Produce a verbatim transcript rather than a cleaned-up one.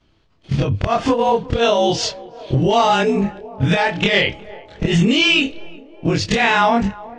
The Buffalo Bills won that game. His knee was down.